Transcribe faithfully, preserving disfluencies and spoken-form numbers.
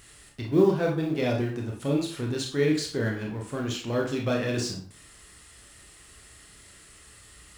It will have been gathered that the funds for this great experiment were furnished largely by Edison.